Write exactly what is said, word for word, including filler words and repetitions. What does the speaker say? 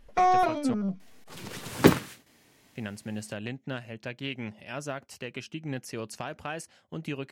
Der Fraktion. Finanzminister Lindner hält dagegen. Er sagt, der gestiegene C O zwei Preis und die Rück